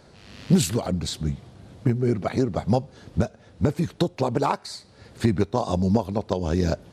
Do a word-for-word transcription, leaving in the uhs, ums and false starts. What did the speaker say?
نزلوا على النسبيه، مما يربح يربح، ما ما, ما فيك تطلع، بالعكس في بطاقه ممغنطه وهي